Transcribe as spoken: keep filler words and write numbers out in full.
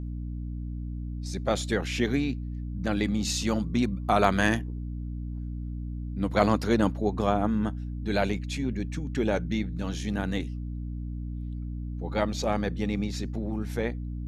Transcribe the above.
C'est Pasteur Chéri dans l'émission Bible à la main. Nous allons entrer dans le programme de la lecture de toute la Bible dans une année. Le programme ça, mes bien-aimés, c'est pour vous le faire.